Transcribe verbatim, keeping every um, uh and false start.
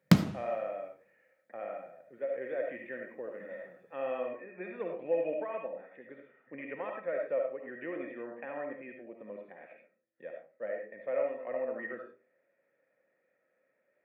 Uh, uh, it, was, it was actually a Jeremy Corbyn reference. Um, this is a global problem, actually, because when you democratize stuff, what you're doing is you're empowering the people with the most passion. Yeah. Right? And so I don't, I don't want to rehearse